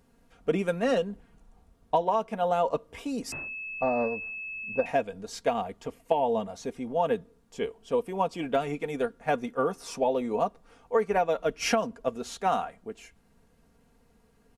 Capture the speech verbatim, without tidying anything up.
But even then, Allah can allow a piece of the heaven, the sky, to fall on us if He wanted to. So if He wants you to die, He can either have the earth swallow you up, or He could have a, a chunk of the sky, which